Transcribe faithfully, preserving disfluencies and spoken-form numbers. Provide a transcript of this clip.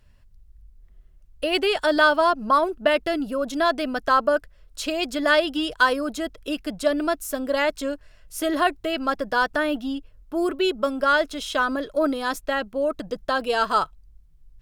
एह्‌दे अलावा माउंटबेटन योजना दे मताबक, छे जुलाई गी आयोजित इक जनमत संग्रैह् च सिलहट दे मतदाताएं गी पूरबी बंगाल च शामल होने आस्तै वोट दित्ता गेआ हा।